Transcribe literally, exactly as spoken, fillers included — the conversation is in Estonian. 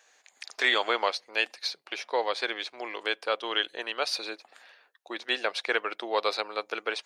Trio on võimastanud näiteks Pliškova servis mullu V T A tuuril enim ässasid, kuid Williams-Gerber duo tasemel nad veel päris